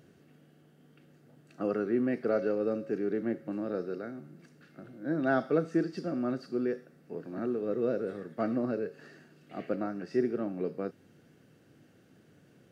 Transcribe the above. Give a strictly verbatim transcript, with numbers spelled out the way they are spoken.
அவர் remake ராஜாவை தான் தெரியும், ரீமேக் பண்ணுவார். அதெல்லாம் நான் அப்போல்லாம் சிரிச்சுப்பேன் மனசுக்குள்ளேயே. ஒரு நாள் வருவார், அவர் பண்ணுவார். அப்போ நாங்கள் சிரிக்கிறோம் உங்களை பார்த்து.